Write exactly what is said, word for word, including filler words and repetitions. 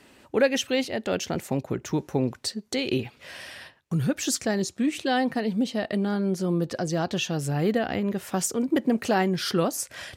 oder gespräch at deutschlandfunkkultur punkt de. Ein hübsches kleines Büchlein, kann ich mich erinnern, so mit asiatischer Seide eingefasst und mit einem kleinen Schloss.